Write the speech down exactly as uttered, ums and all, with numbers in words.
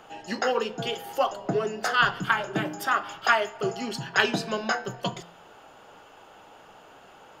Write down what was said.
You only get fucked one time. High that time, high for use. I use my motherfucking